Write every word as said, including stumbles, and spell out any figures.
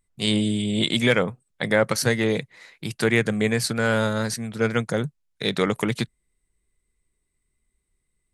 Y, y claro, acá pasa que historia también es una asignatura troncal. Eh, todos los colegios